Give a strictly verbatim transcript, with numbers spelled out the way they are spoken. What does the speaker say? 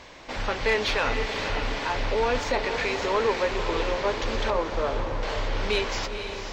convention, and all secretaries all over the world, over two thousand, meet